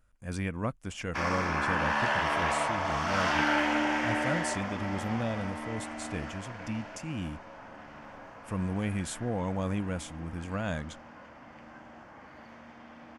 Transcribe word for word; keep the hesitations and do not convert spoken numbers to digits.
As he had rucked the shirt all over his head, I couldn't at first see who he was, but I fancied that he was a man in the first stages of D T, from the way he swore while he wrestled with his rags.